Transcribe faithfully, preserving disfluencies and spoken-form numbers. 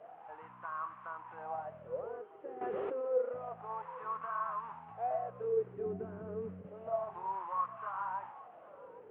Летам танцевать эту руку сюда, эту сюда, ногу вот так.